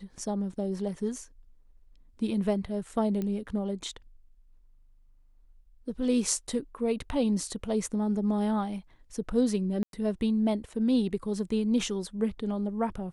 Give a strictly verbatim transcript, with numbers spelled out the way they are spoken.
some of those letters, the inventor finally acknowledged. The police took great pains to place them under my eye, supposing them to have been meant for me because of the initials written on the wrapper